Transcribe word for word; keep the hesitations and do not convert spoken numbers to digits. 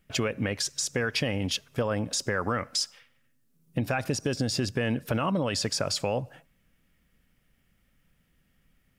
Graduate makes spare change filling spare rooms. In fact, this business has been phenomenally successful.